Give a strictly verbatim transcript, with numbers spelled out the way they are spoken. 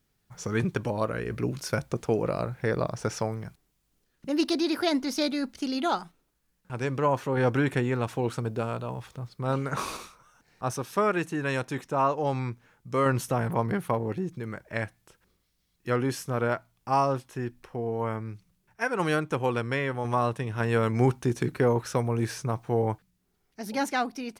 Så det är inte bara i blod, svett och tårar hela säsongen. Men vilka dirigenter ser du upp till idag? Ja, det är en bra fråga. Jag brukar gilla folk som är döda oftast. Men alltså förr i tiden jag tyckte om Bernstein var min favorit nummer ett. Jag lyssnade alltid på, um, även om jag inte håller med om allting han gör, Mutti tycker jag också om att lyssna på. Alltså ganska auktorit-